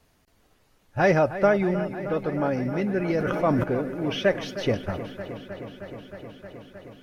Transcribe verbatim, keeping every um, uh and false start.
Hy hat tajûn dat er mei in minderjierrich famke oer seks chat hat.